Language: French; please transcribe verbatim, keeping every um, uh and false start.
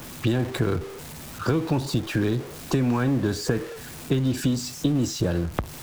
bien que reconstitué, témoignent de cet édifice initial.